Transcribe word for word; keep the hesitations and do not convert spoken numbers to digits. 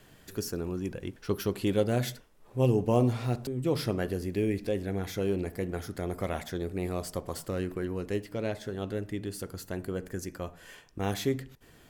Köszönöm az idei sok-sok híradást. Valóban, hát gyorsan megy az idő, itt egyre mással jönnek egymás után a karácsonyok, néha azt tapasztaljuk, hogy volt egy karácsony, adventi időszak, aztán következik a másik.